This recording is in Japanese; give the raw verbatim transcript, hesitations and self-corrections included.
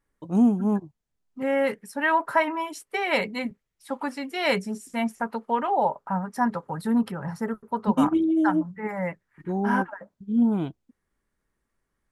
うんうん。で、それを解明して、で、食事で実践したところ、あの、ちゃんとこうじゅうにキロ痩せることえができたえ、ので、はご、い。うん。